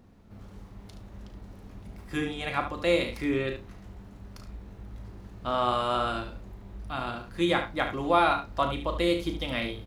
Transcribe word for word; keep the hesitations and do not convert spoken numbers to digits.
คืออย่างนี้นะครับโปเต้คือเอ่ออ่าคืออยากอยากรู้ว่าตอนนี้โปเต้คิดยังไง